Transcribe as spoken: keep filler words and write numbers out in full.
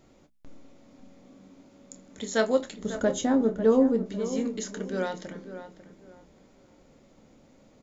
при заводке пускача выплевывает бензин из карбюратора